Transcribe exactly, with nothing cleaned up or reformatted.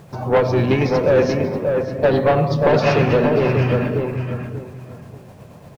was released as album's first single in